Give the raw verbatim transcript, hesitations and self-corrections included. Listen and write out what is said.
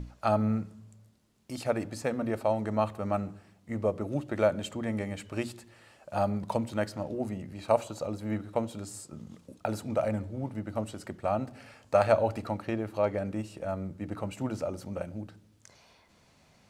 Ähm, ich hatte bisher immer die Erfahrung gemacht, wenn man über berufsbegleitende Studiengänge spricht, ähm, kommt zunächst mal, oh, wie, wie schaffst du das alles, wie bekommst du das alles unter einen Hut, wie bekommst du das geplant? Daher auch die konkrete Frage an dich, ähm, wie bekommst du das alles unter einen Hut?